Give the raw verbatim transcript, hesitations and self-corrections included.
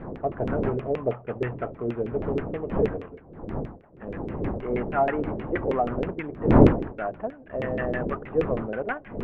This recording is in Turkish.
hakikaten böyle on dakika, beş dakika üzerinde konuştuğumuz şeyler oluyor. Evet. E, tarihi bitecek olanları birlikte konuştuk zaten. E, bakacağız onlara da.